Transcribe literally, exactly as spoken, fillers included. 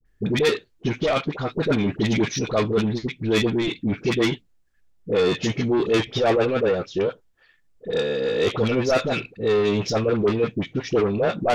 Bir de Türkiye artık hakikaten mülteci göçünü kaldırabilecek düzeyde bir ülke değil. E, çünkü bu ev kiralarına da yansıyor. E, ekonomi zaten e, insanların beline düşmüş durumda.